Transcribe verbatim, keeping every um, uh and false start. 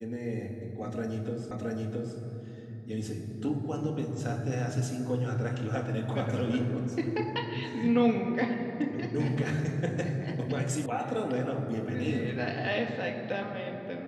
tiene cuatro añitos, cuatro añitos, y me dice, ¿tú cuándo pensaste hace cinco años atrás que ibas a tener cuatro hijos? Nunca. Nunca. Maxi cuatro, bueno, bienvenido. Era exactamente.